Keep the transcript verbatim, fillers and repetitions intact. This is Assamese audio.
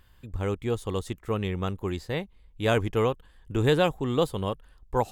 ভাৰতীয় চলচ্চিত্ৰ নিৰ্মাণ কৰিছে, ইয়াৰ ভিতৰত দুহেজাৰ ষোল্ল চনত